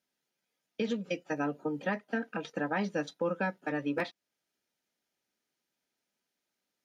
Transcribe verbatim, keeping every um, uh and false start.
És objecte del contracte els treballs d'esporga per a diverses